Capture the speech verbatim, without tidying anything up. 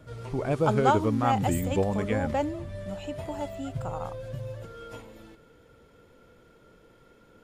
Whoever heard of a man being born again?